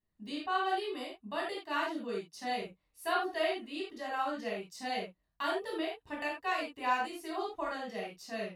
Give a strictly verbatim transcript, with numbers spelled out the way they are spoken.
दीपावलीमे बड्ड काज होइत छै, सभतरि दीप जराओल जाइत छै, अन्तमे फटक्का इत्यादि सेहो फोड़ल जाइत छै।